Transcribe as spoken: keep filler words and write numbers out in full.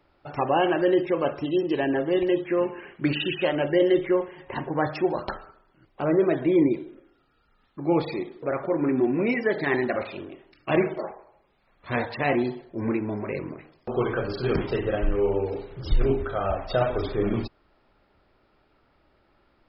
tabana bene cyo batiringira na bene cyo bishisha na bene cyo ntabwo bacyubaka. Abanyamadini rwose barakora umurimo mwiza cyane ndabashimira, ariko haracyari umurimo muremure. Uko reka dusubire mu cyegeranyo giheruka cyakozwe mu